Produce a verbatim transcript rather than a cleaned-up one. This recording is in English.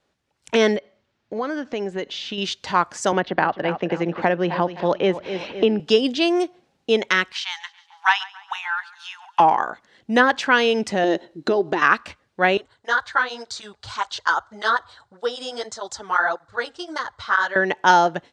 And one of the things that she talks so much about that I think is incredibly helpful is engaging in action right where you are, not trying to go back, right? Not trying to catch up, not waiting until tomorrow, breaking that pattern of